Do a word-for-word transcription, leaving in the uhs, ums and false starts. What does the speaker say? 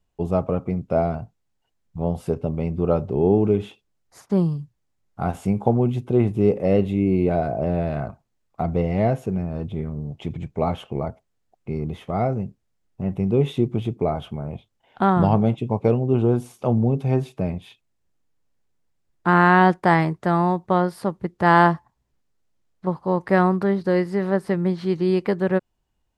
usar para pintar vão ser também duradouras. Sim. Assim como o de três D é de a- é, A B S, né? É de um tipo de plástico lá que eles fazem. Né? Tem dois tipos de plástico, mas Ah. normalmente qualquer um dos dois são muito resistentes. Ah, tá. Então eu posso optar por qualquer um dos dois e você me diria que dura.